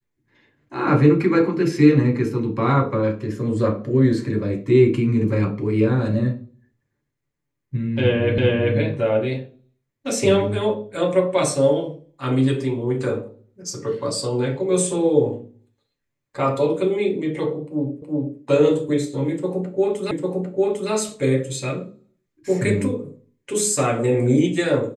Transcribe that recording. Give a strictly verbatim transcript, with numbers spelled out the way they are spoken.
Ah, vendo o que vai acontecer, né? A questão do Papa, a questão dos apoios que ele vai ter, quem ele vai apoiar, né? É, é Uhum, verdade. Assim, é, um- é sim. um- é uma preocupação. A mídia tem muita essa preocupação, né? Como eu sou católico, eu não me, me preocupo por- tanto com isso, não. Me preocupo com outros, me preocupo com outros aspectos, sabe? Porque Sim. tu, tu sabe, né? Mídia.